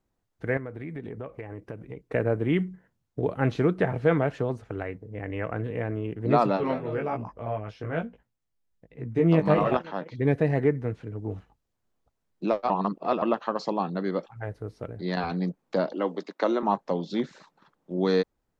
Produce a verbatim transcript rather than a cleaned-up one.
في ريال مدريد الإضاءة يعني التد... كتدريب. وانشيلوتي حرفيا ما عرفش يوظف اللعيبه، يعني يعني لا فينيسيوس لا طول لا عمره لا لا بيلعب لا اه على الشمال. الدنيا طب ما انا اقول تايهه، لك حاجه. الدنيا تايهه جدا في الهجوم. لا انا اقول لك حاجه، صلى على النبي بقى. عليه الصلاه والسلام. يعني انت لو بتتكلم على التوظيف